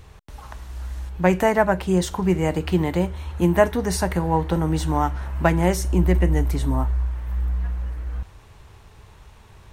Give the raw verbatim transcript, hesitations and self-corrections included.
Baita erabaki eskubidearekin ere indartu dezakegu autonomismoa, baina ez independentismoa.